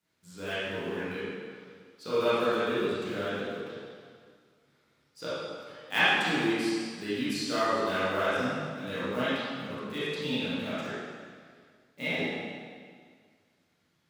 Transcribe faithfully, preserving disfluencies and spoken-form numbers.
exactly what we're going to do. So without further ado, let's dive into it. So, after two weeks, the youth star was now rising, and they were ranked number fifteen in the country. And